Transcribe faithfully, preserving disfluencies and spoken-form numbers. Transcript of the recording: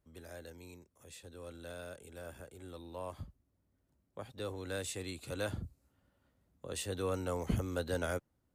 بالعالمين وأشهد أن لا إله إلا الله وحده لا شريك له وأشهد أن محمدا عبده